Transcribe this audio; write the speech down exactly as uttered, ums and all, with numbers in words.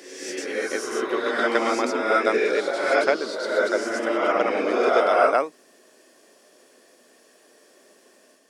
Es, es creo que el tema más importante de las sociales. Las sociales están para momentos de verdad.